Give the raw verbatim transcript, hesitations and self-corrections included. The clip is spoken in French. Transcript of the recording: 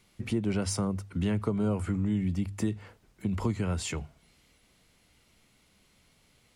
les pieds de Jacinthe, bien qu'Omer voulût lui dicter une procuration.